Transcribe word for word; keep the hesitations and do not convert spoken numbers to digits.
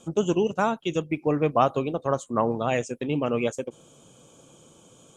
तो जरूर था कि जब भी कॉल पे बात होगी ना थोड़ा सुनाऊंगा, ऐसे तो नहीं मानोगे, ऐसे तो